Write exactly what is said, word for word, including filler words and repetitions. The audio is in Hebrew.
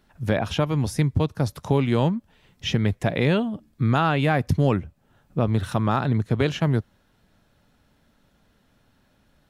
ועכשיו הם עושים פודקאסט כל יום, שמתאר מה היה אתמול במלחמה, אני מקבל שם יותר...